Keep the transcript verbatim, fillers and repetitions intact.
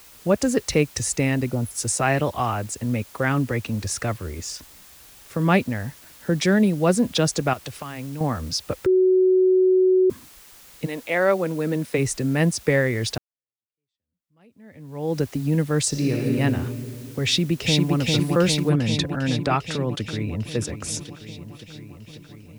What does it take to stand against societal odds and make groundbreaking discoveries? For Meitner, her journey wasn't just about defying norms, but in an era when women faced immense barriers to Meitner enrolled at the University of Vienna, where she became, she became one of the first women to earn a doctoral degree in physics.